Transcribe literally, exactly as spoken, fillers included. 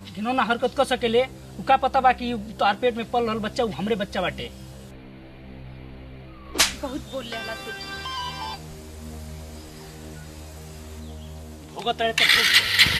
घिनौना हरकत कर सकेले, का पता बा कि तोहर पेट में पल रहल बच्चा उ हमरे बच्चा बाटे। बहुत बोल लेला तू। भोगत रहे तो